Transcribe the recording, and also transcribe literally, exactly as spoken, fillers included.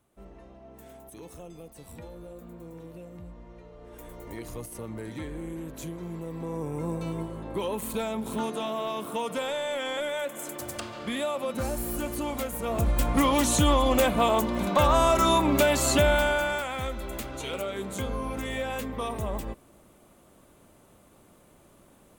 تو خلوت خودم بودم میخواستم بگی جونمو، گفتم خدا خودت بیا با دست تو بذار روشونه هم آروم بشم، چرا اینجوری ان با هم